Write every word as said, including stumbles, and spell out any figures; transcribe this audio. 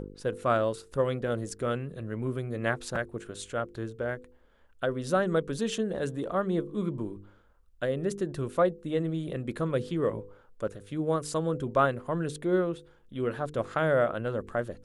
said Files, throwing down his gun and removing the knapsack which was strapped to his back. "I resigned my position as the army of Ugebu. I enlisted to fight the enemy and become a hero, but if you want someone to bind harmless girls, you will have to hire another private."